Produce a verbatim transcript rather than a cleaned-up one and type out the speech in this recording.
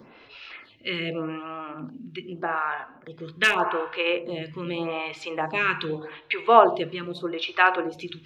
Eh, va ricordato che eh, come sindacato più volte abbiamo sollecitato le istituzioni